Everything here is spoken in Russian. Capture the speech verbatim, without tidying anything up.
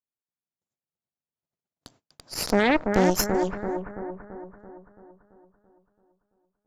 Слов песни.